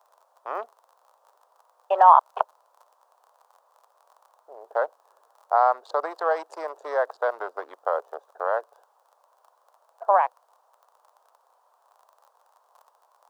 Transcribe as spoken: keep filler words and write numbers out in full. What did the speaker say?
Hmm? You know. Okay. Um, so these are A T and T extenders that you purchased, correct? Correct.